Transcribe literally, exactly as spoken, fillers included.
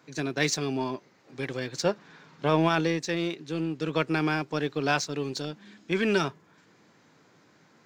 एकजना दाइसँग म भेट भएको छ र उहाँले चाहिँ जुन दुर्घटनामा परेको लासहरू हुन्छ, विभिन्न